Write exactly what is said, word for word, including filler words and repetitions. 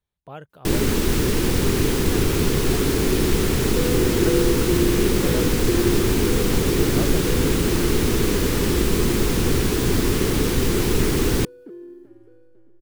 park